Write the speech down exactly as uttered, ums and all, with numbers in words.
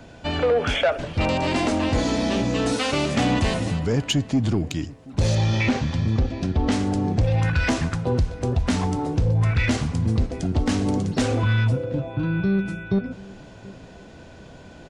Slušam. Večiti drugi.